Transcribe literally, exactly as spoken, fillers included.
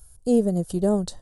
Even if you don't,